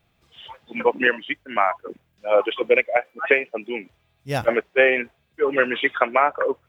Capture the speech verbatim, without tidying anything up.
om wat meer muziek te maken. Uh, dus dat ben ik eigenlijk meteen gaan doen. Ja. Ik ben meteen veel meer muziek gaan maken, ook